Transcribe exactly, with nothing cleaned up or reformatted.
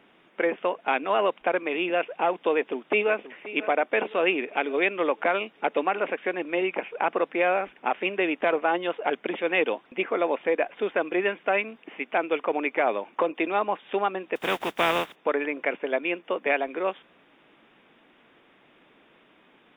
preso a no adoptar medidas autodestructivas y para persuadir al gobierno local a tomar las acciones médicas apropiadas a fin de evitar daños al prisionero, dijo la vocera Susan Bridenstine, citando el comunicado. Continuamos sumamente preocupados por el encarcelamiento de Alan Gross.